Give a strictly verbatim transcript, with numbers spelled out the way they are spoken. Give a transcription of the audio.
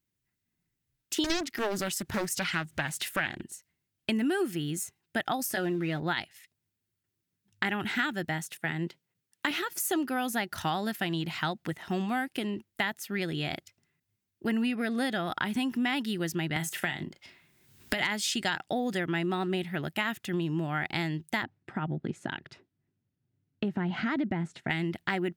Teenage girls are supposed to have best friends. In the movies, but also in real life. I don't have a best friend. I have some girls I call if I need help with homework, and that's really it. When we were little, I think Maggie was my best friend. But as she got older, my mom made her look after me more, and that probably sucked. If I had a best friend, I would